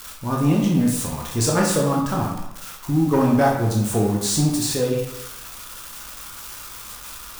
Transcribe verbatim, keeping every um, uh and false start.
while the engineer thought, his eyes fell on Tom, who, going backwards and forwards, seemed to say,